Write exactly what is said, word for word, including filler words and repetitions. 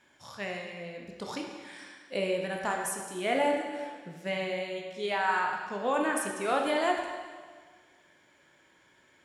בתוכי, בינתיים עשיתי ילד, והגיעה הקורונה, עשיתי עוד ילד.